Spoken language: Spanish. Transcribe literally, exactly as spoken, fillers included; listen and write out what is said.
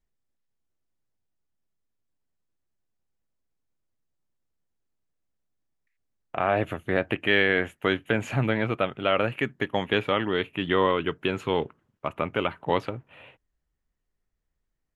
Ay, pues fíjate que estoy pensando en eso también. La verdad es que te confieso algo, es que yo, yo pienso bastante las cosas.